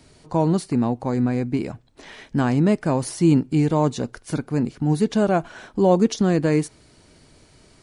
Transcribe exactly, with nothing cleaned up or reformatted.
okolnostima u kojima je bio. Naime, kao sin i rođak crkvenih muzičara, logično je da je